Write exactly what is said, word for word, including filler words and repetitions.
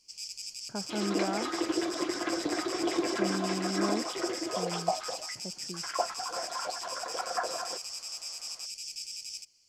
Cassandra, Dominic, and Patrice.